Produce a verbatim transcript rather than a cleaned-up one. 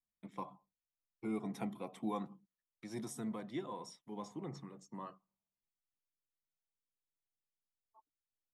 einfach höheren Temperaturen. Wie sieht es denn bei dir aus? Wo warst du denn zum letzten Mal?